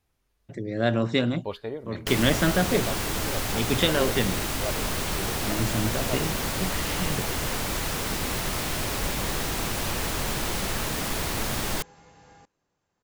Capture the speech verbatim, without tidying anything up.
Te voy a dar las opciones, porque Posteriormente. no es Santa Fe. Participación Escuchá las opciones. posterior. Vale, No es Santa vale. Fe.